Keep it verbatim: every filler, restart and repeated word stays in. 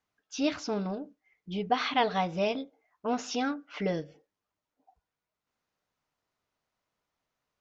tire son nom du Bahr al-Ghazal, ancien fleuve.